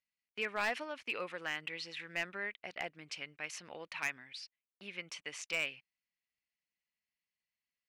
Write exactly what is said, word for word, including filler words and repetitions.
The arrival of the overlanders is remembered at Edmonton by some old-timers, even to this day.